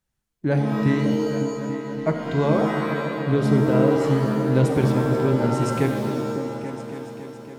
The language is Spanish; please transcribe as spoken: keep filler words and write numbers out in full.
La gente actuaba, los soldados y las personas, los nazis que